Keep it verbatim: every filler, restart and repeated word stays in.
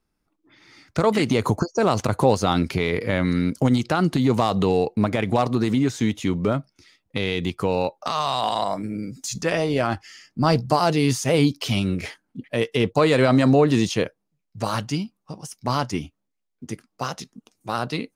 Però vedi, ecco, questa è l'altra cosa anche. Um, ogni tanto io vado, magari guardo dei video su YouTube e dico, oh, today uh, my body is aching. E, e poi arriva mia moglie e dice, body? What was body? Dico, body? Body?